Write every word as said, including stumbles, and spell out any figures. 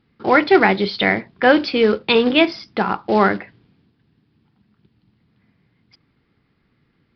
or to register, go to angus dot org.